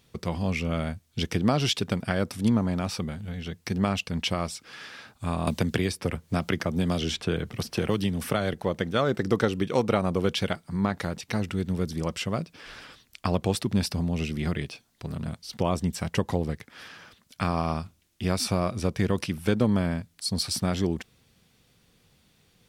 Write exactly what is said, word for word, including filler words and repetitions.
toho, že, že keď máš ešte ten, a ja to vnímam aj na sebe, že, že keď máš ten čas a ten priestor, napríklad nemáš ešte proste rodinu, frajerku a tak ďalej, tak dokážeš byť od rána do večera makať, každú jednu vec vylepšovať, ale postupne z toho môžeš vyhorieť, podľa mňa, zblázniť sa, čokoľvek. A ja sa za tie roky vedome som sa snažil